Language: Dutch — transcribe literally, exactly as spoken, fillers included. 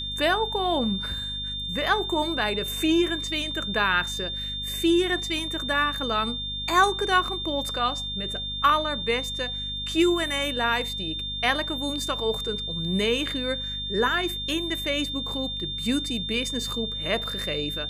Welkom! Welkom bij de vierentwintigdaagse. vierentwintig dagen lang, elke dag een podcast met de allerbeste Q en A lives die ik elke woensdagochtend om negen uur live in de Facebookgroep, de Beauty Business Groep, heb gegeven.